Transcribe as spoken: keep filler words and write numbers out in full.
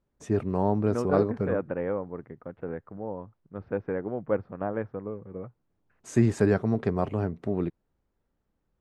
decir nombres No o creo algo, que se pero atreva porque, cónchale, es como, no sé, sería como personal eso, ¿no? ¿Verdad? sí, sería como quemarlos en público.